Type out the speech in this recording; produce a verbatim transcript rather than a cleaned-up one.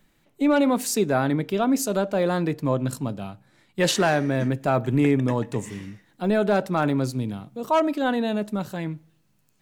אם אני מפסידה, אני מכירה מסעדה תאילנדית מאוד נחמדה. יש להם מתאבנים מאוד טובים. אני יודעת מה אני מזמינה. בכל מקרה אני נהנית מהחיים.